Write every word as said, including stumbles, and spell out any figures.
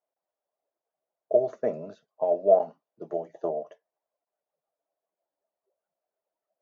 All things are one, the boy thought.